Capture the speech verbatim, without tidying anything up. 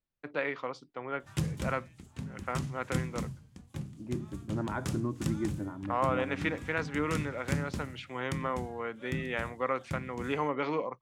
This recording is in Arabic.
تلاقي خلاص انت مودك اتقلب، فاهم، مية وتمانين درجه جدا. انا معاك في النقطه دي جدا عامه. اه لان في في ناس بيقولوا ان الاغاني مثلا مش مهمه ودي يعني مجرد فن، وليه هما بياخدوا